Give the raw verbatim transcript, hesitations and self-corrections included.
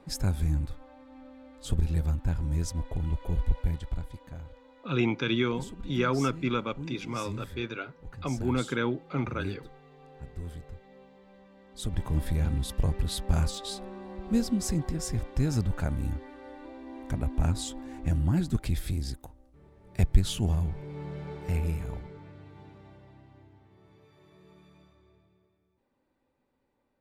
está vendo sobre levantar mesmo quando o corpo pede para ficar. A l'interior hi ha una pila baptismal de pedra amb una creu en relleu. A dúvida sobre confiar nos próprios passos, mesmo sem ter certeza do caminho. Cada passo é mais do que físico, é pessoal, é real.